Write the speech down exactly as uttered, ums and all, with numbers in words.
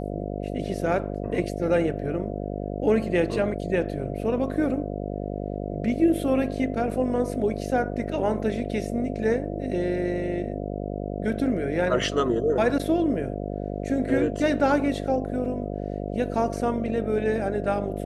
İşte iki saat ekstradan yapıyorum. on ikide yatacağım, ikide yatıyorum. Sonra bakıyorum. Bir gün sonraki performansım o iki saatlik avantajı kesinlikle ee, götürmüyor. Yani karşılamıyor, faydası olmuyor. Çünkü evet. ya daha geç kalkıyorum, ya kalksam bile böyle hani daha mutsuz